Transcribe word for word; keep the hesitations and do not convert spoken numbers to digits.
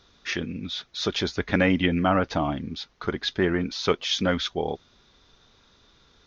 Nations such as the Canadian Maritimes could experience such snowsqualls.